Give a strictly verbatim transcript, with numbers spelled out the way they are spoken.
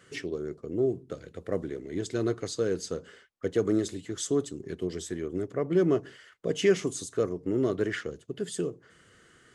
человека, ну да, это проблема. Если она касается хотя бы нескольких сотен, это уже серьезная проблема. Почешутся, скажут, ну надо решать. Вот и все.